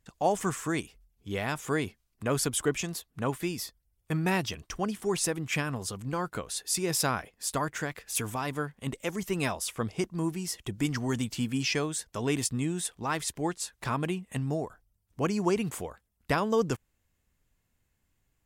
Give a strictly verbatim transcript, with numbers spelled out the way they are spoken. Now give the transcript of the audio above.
All for free. Yeah, free. No subscriptions, no fees. Imagine twenty-four seven channels of Narcos, C S I, Star Trek, Survivor, and everything else from hit movies to binge-worthy T V shows, the latest news, live sports, comedy, and more. What are you waiting for? Download the